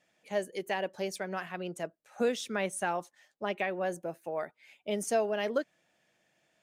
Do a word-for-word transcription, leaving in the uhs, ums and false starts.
because it's at a place where I'm not having to push myself like I was before. And so when I look